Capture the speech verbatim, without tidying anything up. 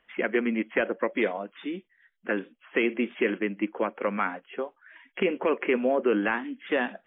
Sì, abbiamo iniziato proprio oggi, dal sedici al ventiquattro maggio, che in qualche modo lancia